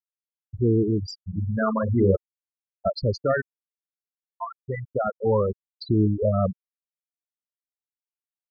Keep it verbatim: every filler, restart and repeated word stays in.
who is now my hero. Uh, so I started on change dot org to um,